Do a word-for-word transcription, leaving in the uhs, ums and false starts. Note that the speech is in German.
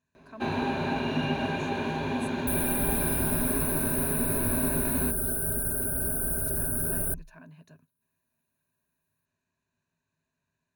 Kann man sich da 'n Gefallen getan hätte.